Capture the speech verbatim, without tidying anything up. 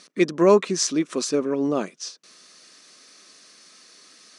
It broke his sleep for several nights.